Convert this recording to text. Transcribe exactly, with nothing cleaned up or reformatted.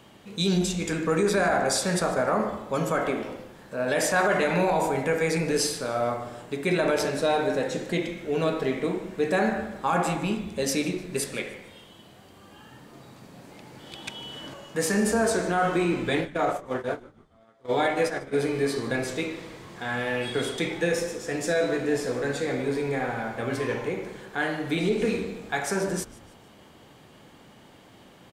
Inch, it will produce a resistance of around one forty ohm. Uh, let's have a demo of interfacing this uh, liquid level sensor with a chip kit Uno thirty-two with an R G B L C D display. The sensor should not be bent or folded. Uh, to avoid this, I am using this wooden stick, and to stick this sensor with this wooden stick I am using a double-sided tape, and we need to access this